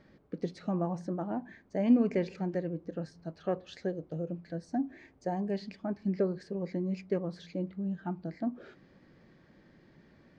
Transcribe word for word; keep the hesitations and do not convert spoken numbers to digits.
бид нар зохион байгуулсан байгаа. За энэ үйл ажиллагаан дээр бид нар бас тодорхой туршлагыг одоо хуримтлуулсан. За анги ашиглах ухаан технологийн их сургуулийн нээлттэй боловсролын төвийн хамт олон